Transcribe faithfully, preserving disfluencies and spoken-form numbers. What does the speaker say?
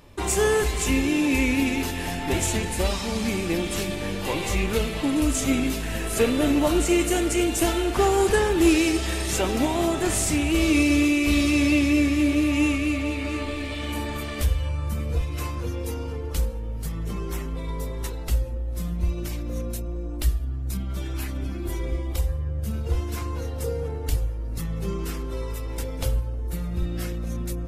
自己，泪水早已流尽，忘记了呼吸，怎能忘记曾经曾哭的你，伤我的心。